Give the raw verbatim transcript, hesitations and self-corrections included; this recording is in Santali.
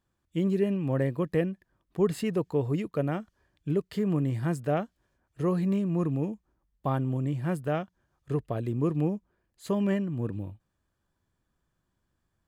ᱤᱧᱨᱮᱱ ᱢᱚᱬᱮ ᱜᱚᱴᱮᱱ ᱯᱩᱲᱥᱤ ᱫᱚᱠᱚ ᱦᱩᱭᱩᱜ ᱠᱟᱱᱟ ᱞᱚᱠᱠᱷᱤᱢᱚᱱᱤ ᱦᱟᱸᱥᱫᱟ, ᱨᱚᱦᱤᱱᱤ ᱢᱩᱨᱢᱩ, ᱯᱟᱱᱢᱚᱱᱤ ᱦᱟᱸᱥᱫᱟ, ᱨᱩᱯᱟᱞᱤ ᱢᱩᱨᱢᱩ, ᱥᱳᱢᱮᱱ ᱢᱩᱨᱢᱩ ᱾